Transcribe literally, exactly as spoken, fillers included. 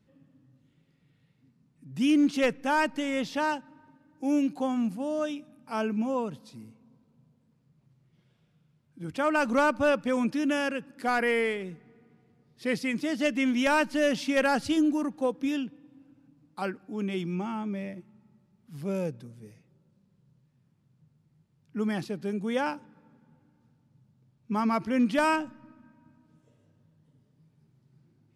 Din cetate ieșea un convoi al morții. Duceau la groapă pe un tânăr care se sfințese din viață și era singur copil al unei mame văduve. Lumea se tânguia, mama plângea,